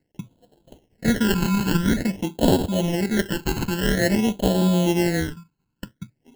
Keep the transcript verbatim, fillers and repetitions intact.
Es la manera más eficaz de medir la capacidad de aire para un individuo.